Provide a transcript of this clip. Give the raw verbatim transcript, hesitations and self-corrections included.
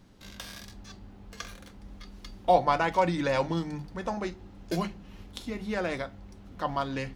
ออกมาได้ก็ดีแล้วมึงไม่ต้องไปโอ๊ยเครียดเหี้ยอะไรกันกับมันเลย